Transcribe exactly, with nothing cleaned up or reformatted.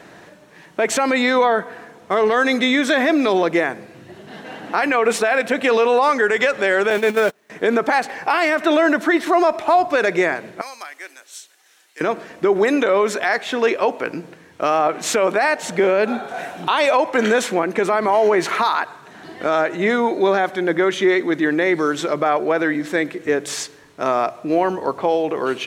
Like some of you are, are learning to use a hymnal again. I noticed that. It took you a little longer to get there than in the in the past. I have to learn to preach from a pulpit again. Oh, my goodness. You know, the windows actually open, uh, so that's good. I open this one because I'm always hot. Uh, you will have to negotiate with your neighbors about whether you think it's uh, warm or cold or it